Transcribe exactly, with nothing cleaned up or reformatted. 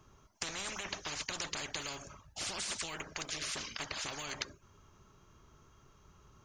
They named it after the title of Horsford position at Harvard.